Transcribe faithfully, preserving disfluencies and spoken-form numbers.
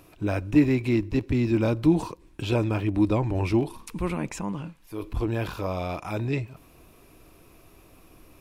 La déléguée des Pays de l'Adour, Jeanne-Marie Boudin, bonjour. Bonjour Alexandre. C'est votre première euh, année